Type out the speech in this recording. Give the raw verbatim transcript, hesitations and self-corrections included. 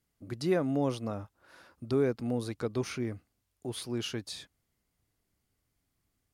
Где можно дуэт «Музыка души» услышать?